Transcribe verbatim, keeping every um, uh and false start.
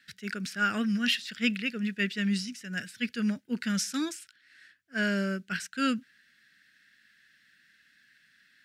t'es comme ça, oh, moi je suis réglée comme du papier à musique, ça n'a strictement aucun sens, euh, parce que